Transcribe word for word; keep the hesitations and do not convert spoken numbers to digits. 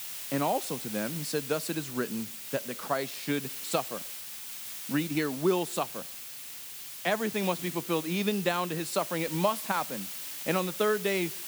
And also to them, he said, thus it is written that the Christ should suffer. Read here, will suffer. Everything must be fulfilled, even down to his suffering. It must happen. And on the third day,